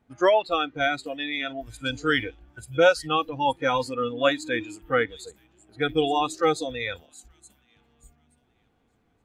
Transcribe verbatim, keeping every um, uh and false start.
Withdrawal time passed on any animal that's been treated. It's best not to haul cows that are in the late stages of pregnancy. It's going to put a lot of stress on the animals.